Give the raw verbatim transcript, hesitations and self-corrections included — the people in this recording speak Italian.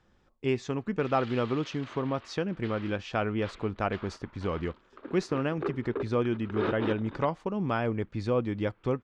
e sono qui per darvi una veloce informazione prima di lasciarvi ascoltare questo episodio. Questo non è un tipico episodio di Due Draghi al microfono, ma è un episodio di Actual